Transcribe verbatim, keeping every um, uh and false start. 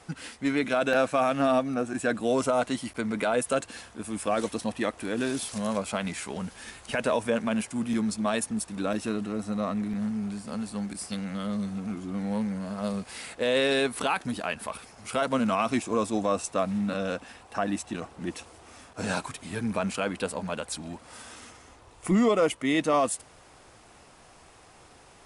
wie wir gerade erfahren haben. Das ist ja großartig, ich bin begeistert. Ich will fragen, ob das noch die aktuelle ist. Ja, wahrscheinlich schon. Ich hatte auch während meines Studiums meistens die gleiche Adresse da angegeben. Das ist alles so ein bisschen... Äh, frag mich einfach. Schreib mal eine Nachricht oder sowas, dann äh, teile ich es dir mit. Ja gut, irgendwann schreibe ich das auch mal dazu. Früher oder später...